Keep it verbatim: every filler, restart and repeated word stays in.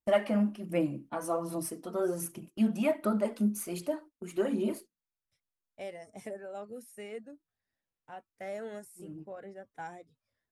Será que ano que vem as aulas vão ser todas as que... E o dia todo é quinta e sexta? Os dois dias? Era, era logo cedo até umas Hum. cinco horas da tarde.